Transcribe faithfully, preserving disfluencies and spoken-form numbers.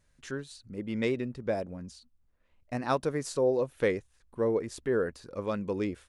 natures may be made into bad ones, and out of a soul of faith grow a spirit of unbelief.